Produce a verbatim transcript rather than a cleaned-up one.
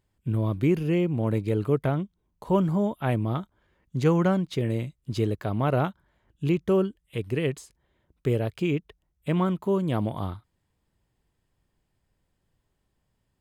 ᱱᱚᱣᱟ ᱵᱤᱨ ᱨᱮ ᱢᱚᱲᱮᱜᱮᱞ ᱜᱚᱴᱟᱝ ᱠᱷᱚᱱ ᱦᱚᱸ ᱟᱭᱢᱟ ᱡᱟᱹᱣᱩᱲᱟᱱ ᱪᱮᱬᱮ ᱡᱮᱞᱮᱠᱟ ᱢᱟᱨᱟᱜ, ᱞᱤᱴᱚᱞ ᱮᱜᱽᱨᱮᱴᱥ, ᱯᱮᱨᱟᱠᱤᱴ ᱮᱢᱟᱱ ᱠᱚ ᱧᱟᱢᱚᱜᱼᱟ ᱾